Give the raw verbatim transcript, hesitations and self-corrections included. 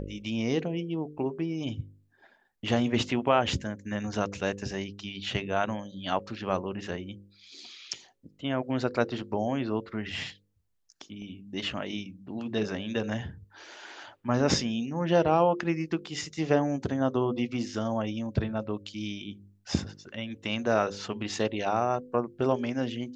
de dinheiro e o clube já investiu bastante, né, nos atletas aí que chegaram em altos valores aí. Tem alguns atletas bons, outros que deixam aí dúvidas ainda, né? Mas assim, no geral, eu acredito que se tiver um treinador de visão aí, um treinador que s- entenda sobre Série A, pelo pelo menos a gente